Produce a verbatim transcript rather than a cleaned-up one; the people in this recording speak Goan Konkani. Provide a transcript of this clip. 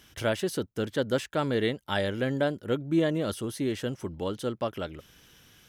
अठराशे सत्तर च्या दशकामेरेन आयर्लंडांत रग्बी आनी असोसिएशन फुटबॉल चलपाक लागलो.